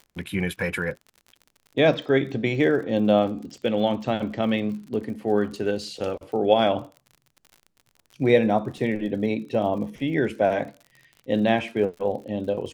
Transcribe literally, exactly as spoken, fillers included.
the Q News Patriot. Yeah, it's great to be here, and um, it's been a long time coming. Looking forward to this uh, for a while. We had an opportunity to meet um, a few years back in Nashville, and uh, it was